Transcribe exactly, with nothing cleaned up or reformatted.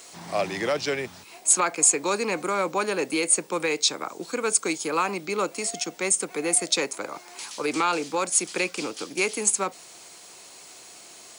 ali i građani. Svake se godine broj oboljele djece povećava. U Hrvatskoj ih je lani bilo tisuću petsto pedeset četiri. Ovi mali borci prekinutog djetinjstva